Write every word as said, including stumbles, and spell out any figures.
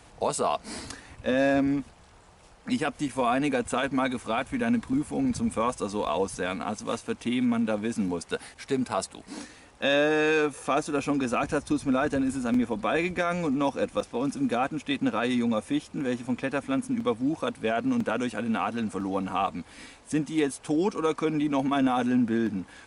Ossa. Ähm, ich habe dich vor einiger Zeit mal gefragt, wie deine Prüfungen zum Förster so aussehen, also was für Themen man da wissen musste. Stimmt, hast du. Äh, falls du das schon gesagt hast, tut es mir leid, dann ist es an mir vorbeigegangen. Und noch etwas. Bei uns im Garten steht eine Reihe junger Fichten, welche von Kletterpflanzen überwuchert werden und dadurch alle Nadeln verloren haben. Sind die jetzt tot oder können die nochmal Nadeln bilden?